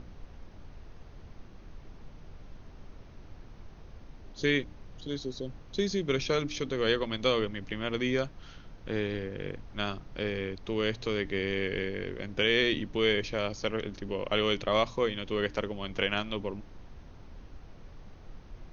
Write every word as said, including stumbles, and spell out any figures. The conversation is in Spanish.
Sí, sí, sí, sí. Sí, sí, pero ya yo te había comentado que mi primer día, eh, nada, eh, tuve esto de que entré y pude ya hacer el tipo algo del trabajo y no tuve que estar como entrenando por...